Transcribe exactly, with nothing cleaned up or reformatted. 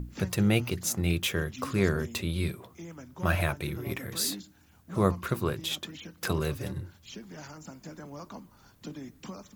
but to make its nature clearer to you, my happy readers, who are privileged to live in. To the twelfth